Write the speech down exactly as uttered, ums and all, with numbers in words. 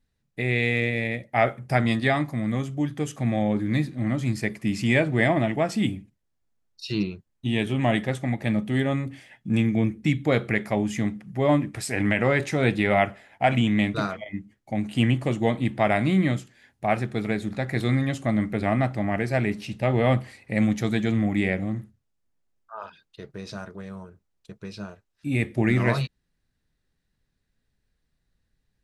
Eh, ah, también llevan como unos bultos como de unos, unos insecticidas, weón, algo así. Sí, Y esos maricas como que no tuvieron ningún tipo de precaución, weón, pues el mero hecho de llevar alimento claro. con, con químicos, weón, y para niños, parce, pues resulta que esos niños cuando empezaron a tomar esa lechita, weón, eh, muchos de ellos murieron. Ah, qué pesar, weón, qué pesar. Y de pura No, irres-